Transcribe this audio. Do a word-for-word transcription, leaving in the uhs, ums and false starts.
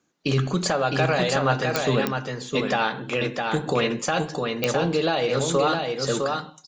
Hilkutxa bakarra eramaten zuen, eta gertukoentzat egongela erosoa zeukan.